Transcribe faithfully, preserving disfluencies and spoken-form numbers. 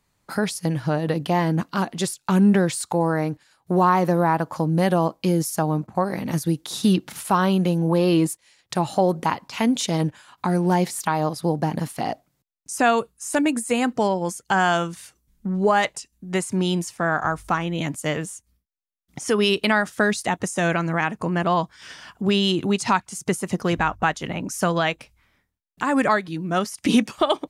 personhood, again, uh, just underscoring why the radical middle is so important. As we keep finding ways to hold that tension, our lifestyles will benefit. So some examples of what this means for our finances. So we, in our first episode on the radical middle, we we talked specifically about budgeting. So like, I would argue most people